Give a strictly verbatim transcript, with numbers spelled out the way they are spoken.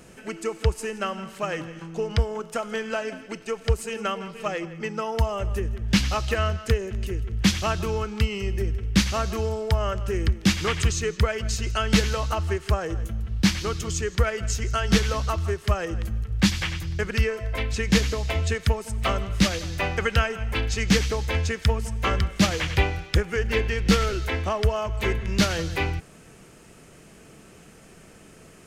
with your fussing and fight. Come out of me life with your fussing and fight. Me no want it, I can't take it, I don't need it, I don't want it. No true she bright, she and yellow have a fight. No true she bright, she and yellow have a fight. Every day she get up, she fuss and fight. Every night she get up, she fuss and fight. Every day the girl I walk with knife.